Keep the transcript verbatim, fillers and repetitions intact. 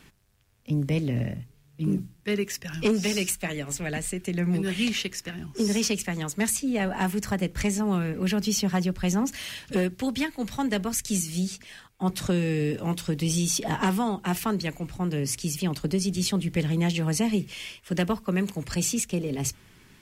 une belle... Euh, une, une belle expérience. Une belle expérience, voilà, c'était le mot. Une riche expérience. Une riche expérience. Merci à, à vous trois d'être présents euh, aujourd'hui sur Radio Présence. Euh, pour bien comprendre d'abord ce qui se vit entre entre deux avant afin de bien comprendre ce qui se vit entre deux éditions du Pèlerinage du Rosaire, il faut d'abord quand même qu'on précise quelle est la